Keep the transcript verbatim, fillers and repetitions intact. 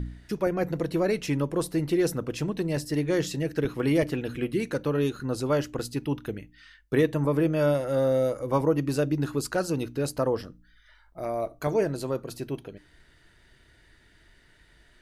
Хочу поймать на противоречии, но просто интересно, почему ты не остерегаешься некоторых влиятельных людей, которые их называешь проститутками? При этом во время, э, во вроде безобидных высказываний ты осторожен. Э, кого я называю проститутками?